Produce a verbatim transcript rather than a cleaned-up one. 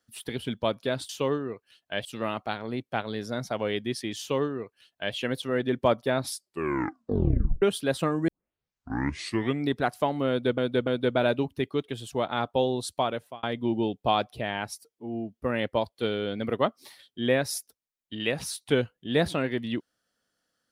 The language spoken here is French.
tu tripes sur le podcast, sûr. Euh, si tu veux en parler, parlez-en, ça va aider, c'est sûr. Euh, si jamais tu veux aider le podcast, plus laisse un sur une des plateformes de, de, de, de balado que tu écoutes, que ce soit Apple, Spotify, Google Podcast ou peu importe, euh, n'importe quoi. Laisse, laisse, laisse un review.